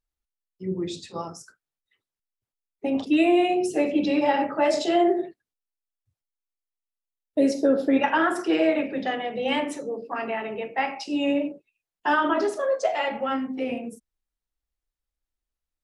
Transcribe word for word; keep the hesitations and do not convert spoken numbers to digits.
you wish to ask. Thank you. So if you do have a question, please feel free to ask it. If we don't have the answer, we'll find out and get back to you. Um, I just wanted to add one thing.